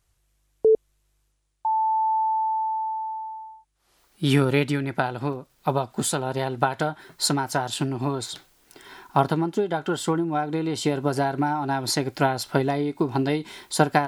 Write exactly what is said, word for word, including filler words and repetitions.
यो radio Nepal हो। अब कुशल अर्यालबाट समाचार सुन्नुहोस्। अर्थमन्त्री डाक्टर स्वर्णिम वाग्लेले सेयर बजारमा अनावश्यक त्रास फैलाइएको भन्दै सरकार